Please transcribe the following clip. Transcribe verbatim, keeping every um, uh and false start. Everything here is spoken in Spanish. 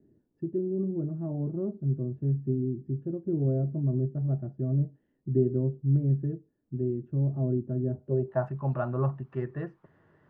Sí tengo unos buenos ahorros, entonces sí, sí creo que voy a tomarme estas vacaciones de dos meses. De hecho, ahorita ya estoy casi comprando los tiquetes